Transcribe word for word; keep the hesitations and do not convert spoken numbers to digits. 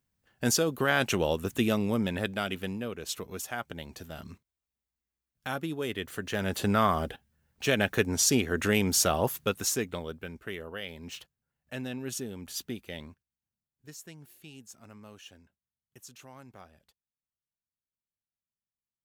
and so gradual that the young women had not even noticed what was happening to them. Abby waited for Jenna to nod. Jenna couldn't see her dream self, but the signal had been prearranged, and then resumed speaking. This thing feeds on emotion. It's drawn by it.